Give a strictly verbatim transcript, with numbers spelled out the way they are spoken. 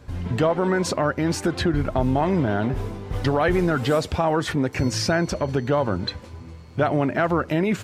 Governments are instituted among men, deriving their just powers from the consent of the governed, that whenever any